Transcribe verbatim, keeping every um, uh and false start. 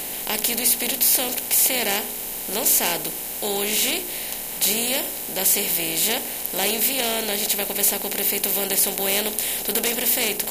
aqui do Espírito Santo, que será lançado hoje, dia da cerveja, lá em Viana. A gente vai conversar com o prefeito Wanderson Bueno. Tudo bem, prefeito?